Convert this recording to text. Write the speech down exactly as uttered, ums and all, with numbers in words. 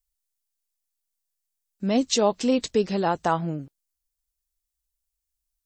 मैं चॉकलेट पिघलाता हूँ।